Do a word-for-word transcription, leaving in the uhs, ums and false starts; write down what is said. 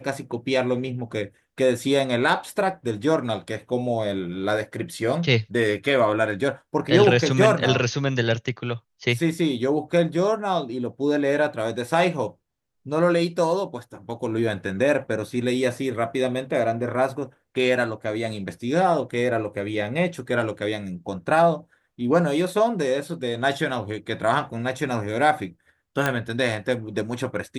casi copiar lo mismo que, que decía en el abstract del journal, que es como el, la descripción Sí, de qué va a hablar el journal. Porque yo el busqué el resumen, el journal. resumen del artículo. Sí, Sí, sí, yo busqué el journal y lo pude leer a través de Sci-Hub. No lo leí todo, pues tampoco lo iba a entender, pero sí leí así rápidamente a grandes rasgos qué era lo que habían investigado, qué era lo que habían hecho, qué era lo que habían encontrado. Y bueno, ellos son de esos de National, Ge- que trabajan con National Geographic. Entonces, ¿me entendés? Gente de mucho prestigio.